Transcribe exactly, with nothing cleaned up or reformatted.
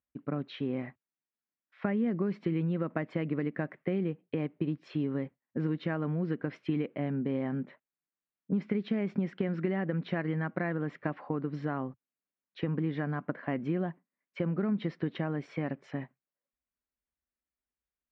и прочее. В фойе гости лениво подтягивали коктейли и аперитивы, звучала музыка в стиле эмбиент. Не встречаясь ни с кем взглядом, Чарли направилась ко входу в зал. Чем ближе она подходила, тем громче стучало сердце.